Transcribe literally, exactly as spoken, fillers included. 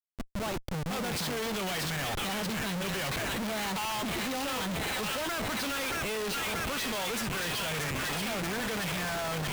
white male. Oh, that's true. He's a white male. Yeah, he'll be fine. He'll be okay. Yeah. Um, so, the format for tonight is, well, first of all, this is very exciting. You know, you're going to have